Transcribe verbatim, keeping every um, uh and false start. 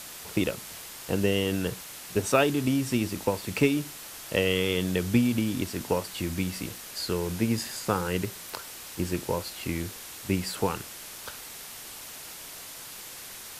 theta, and then the side D C is equals to K and B D is equals to B C. So this side is equals to this one.